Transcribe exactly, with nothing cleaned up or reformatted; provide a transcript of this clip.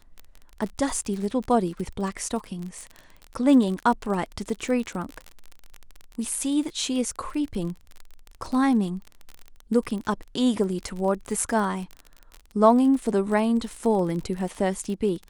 A dusty little body with black stockings, clinging upright to the tree trunk. We see that she is creeping, climbing, looking up eagerly toward the sky, longing for the rain to fall into her thirsty beak.